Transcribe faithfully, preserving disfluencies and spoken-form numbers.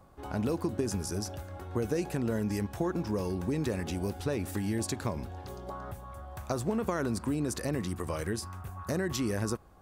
and local businesses where they can learn the important role wind energy will play for years to come. As one of Ireland's greenest energy providers, Energia has a